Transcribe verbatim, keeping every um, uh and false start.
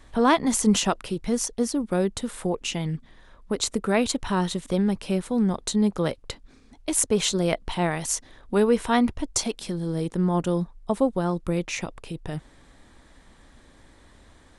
Politeness in shopkeepers is a road to fortune, which the greater part of them are careful not to neglect, especially at Paris, where we find particularly the model of a well-bred shopkeeper.